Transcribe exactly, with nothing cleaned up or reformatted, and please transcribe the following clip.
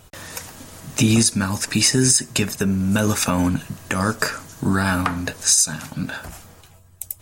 These mouthpieces give the mellophone a dark, round sound.